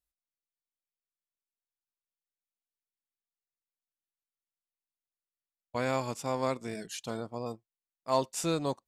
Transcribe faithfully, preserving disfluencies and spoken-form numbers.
Bayağı hata vardı ya. Üç tane falan. altı nokta